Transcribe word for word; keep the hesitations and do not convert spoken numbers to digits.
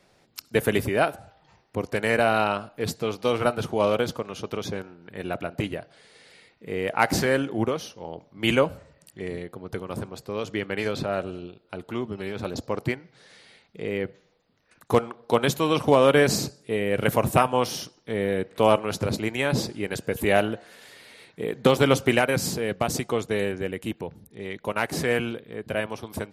de felicidad por tener a estos dos grandes jugadores con nosotros en, en la plantilla. Eh, Axel Uros, o Milo, eh, como te conocemos todos, bienvenidos al, al club, bienvenidos al Sporting. Eh, con, con estos dos jugadores eh, reforzamos eh, todas nuestras líneas y en especial eh, dos de los pilares eh, básicos de, del equipo. Eh, con Axel eh, traemos un centro